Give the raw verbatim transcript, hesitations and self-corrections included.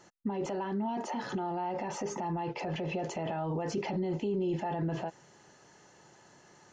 Mae dylanwad technoleg a systemau cyfrifiadurol wedi cynyddu nifer y myfyrwyr.